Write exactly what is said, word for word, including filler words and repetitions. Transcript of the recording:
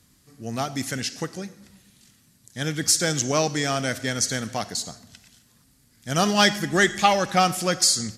will not be finished quickly, and it extends well beyond Afghanistan and Pakistan. And unlike the great power conflicts and